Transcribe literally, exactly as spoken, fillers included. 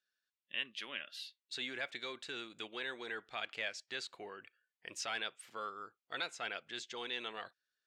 and join us. So you would have to go to the Winner Winner Podcast Discord and sign up for, or not sign up, just join in on our